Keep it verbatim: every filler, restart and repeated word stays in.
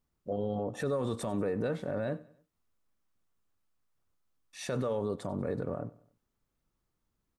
O Shadow of the Tomb Raider, evet. Shadow of the Tomb Raider var.